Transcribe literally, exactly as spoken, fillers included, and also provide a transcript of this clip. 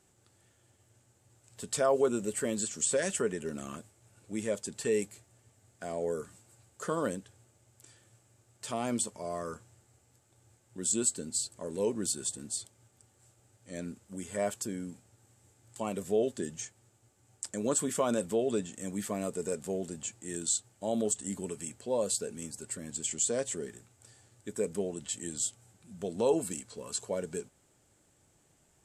To tell whether the transistor is saturated or not, we have to take our current times our resistance, our load resistance, and we have to find a voltage. And once we find that voltage and we find out that that voltage is almost equal to V plus, that means the transistor is saturated. If that voltage is below V plus, quite a bit